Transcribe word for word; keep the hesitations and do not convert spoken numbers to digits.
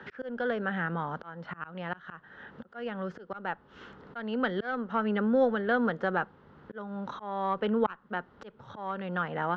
ขึ้นก็เลยมาหาหมอตอนเช้าเนี่ยแหละค่ะแล้วก็ยังรู้สึกว่าแบบตอนนี้เหมือนเริ่มพอมีน้ำมูกมันเริ่มเหมือนจะแบบลงคอเป็นหวัดแบบเจ็บคอหน่อยๆแล้วอะ